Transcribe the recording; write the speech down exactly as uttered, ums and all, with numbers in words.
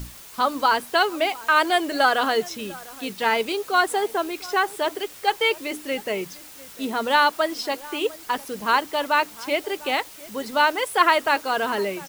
हम वास्तव में आनंद लऽ रहल छी कि ड्राइविंग कौशल समीक्षा सत्र कतेक विस्तृत अछि। ई हमरा अपन शक्ति आ सुधार करबाक क्षेत्रकेँ बुझबामे सहायता कऽ रहल अछि।